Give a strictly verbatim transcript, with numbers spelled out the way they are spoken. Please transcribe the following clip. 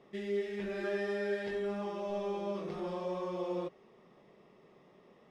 Ire